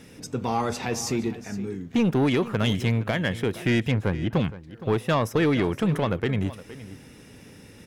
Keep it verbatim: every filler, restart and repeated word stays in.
病毒有可能已经感染社区并在移动，我需要所有有症状的北领地区